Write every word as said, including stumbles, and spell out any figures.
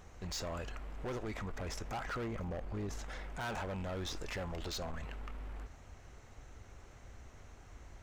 inside, whether we can replace the battery and what with, and have a nose at the general design.